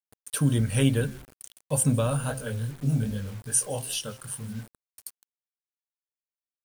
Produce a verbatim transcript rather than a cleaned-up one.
Tudimhede. Offenbar hat eine Umbenennung des Ortes stattgefunden.